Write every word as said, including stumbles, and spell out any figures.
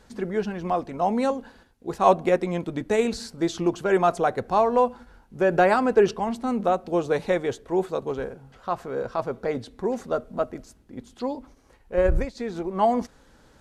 Distribution is multinomial. Without getting into details, this looks very much like a power law. The diameter is constant. That was the heaviest proof. That was a half a, half a page proof, that, but it's, it's true. Uh, this is known.